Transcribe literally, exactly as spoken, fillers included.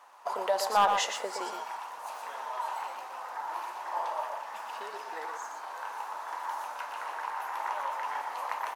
Und das Magische für sie.